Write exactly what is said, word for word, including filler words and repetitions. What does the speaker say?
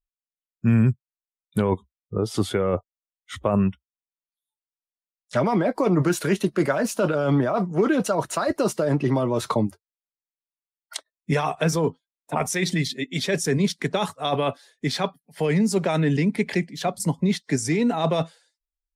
Hm. Ja, das ist ja spannend. Ja, man merkt, Gordon, du bist richtig begeistert. Ähm, ja, wurde jetzt auch Zeit, dass da endlich mal was kommt. Ja, also tatsächlich, ich hätte es ja nicht gedacht, aber ich habe vorhin sogar einen Link gekriegt. Ich habe es noch nicht gesehen, aber